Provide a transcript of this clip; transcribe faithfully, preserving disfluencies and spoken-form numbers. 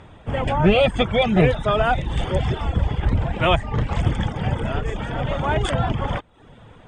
Две секунды. Давай.